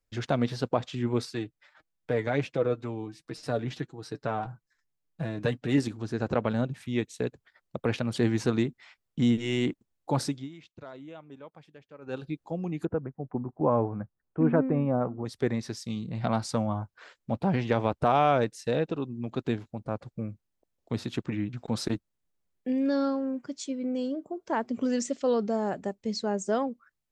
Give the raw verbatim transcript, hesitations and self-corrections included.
justamente essa parte de você pegar a história do especialista que você está, é, da empresa que você está trabalhando, enfim, etcétera, está prestando serviço ali, e conseguir extrair a melhor parte da história dela que comunica também com o público-alvo, né? Tu já tem Uhum. alguma experiência, assim, em relação à montagem de avatar, etcétera, ou nunca teve contato com, com esse tipo de, de conceito? Não, nunca tive nenhum contato. Inclusive, você falou da, da persuasão.